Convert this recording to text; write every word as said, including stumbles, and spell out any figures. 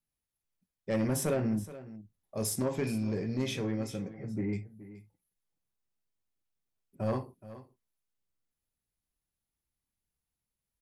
يعني مثلا أصناف ال- النشوي مثلا بتحب إيه؟ أه.